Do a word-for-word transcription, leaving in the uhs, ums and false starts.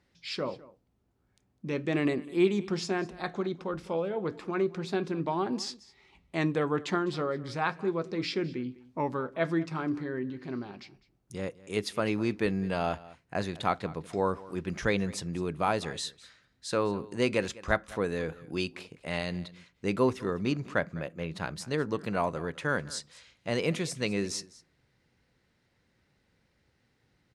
show. They've been in an eighty percent equity portfolio with twenty percent in bonds, and their returns are exactly what they should be over every time period you can imagine. Yeah, it's funny. We've been, uh, as we've talked about before, we've been training some new advisors. So they get us prepped for the week, and they go through our meeting prep many times, and they're looking at all the returns. And the interesting thing is,